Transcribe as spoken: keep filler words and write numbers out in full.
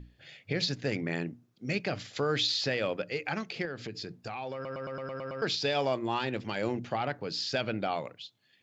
Here's the thing, man. Make a first sale. I don't care if it's a dollar. First sale online of my own product was seven dollars.